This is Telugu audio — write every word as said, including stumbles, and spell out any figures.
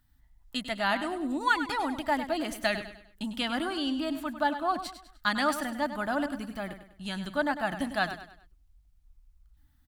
ఇతగాడు ఊ అంటే ఒంటికాలిపై లేస్తాడు. ఇంకెవరూ ఈ ఇండియన్ ఫుట్బాల్ కోచ్ అనవసరంగా గొడవలకు దిగుతాడు. ఎందుకో నాకు అర్థం కాదు.